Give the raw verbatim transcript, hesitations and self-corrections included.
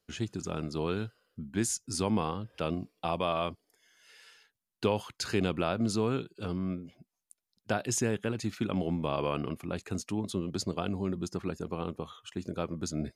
Geschichte sein soll, bis Sommer dann aber doch Trainer bleiben soll. Ähm, da ist ja relativ viel am Rumbabern und vielleicht kannst du uns so ein bisschen reinholen, du bist da vielleicht einfach, einfach schlicht und greifend ein bisschen